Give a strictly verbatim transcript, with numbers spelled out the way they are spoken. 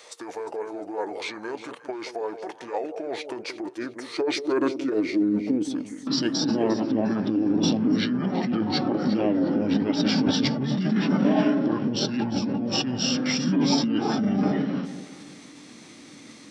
Steve vai agora elaborar o regimento e depois vai partilhá-lo com os restantes partidos, já espera que haja consenso. Segue-se agora naturalmente a elaboração do regimento, podemos partilhá-lo com as diversas forças políticas para conseguirmos um consenso posterior, se é que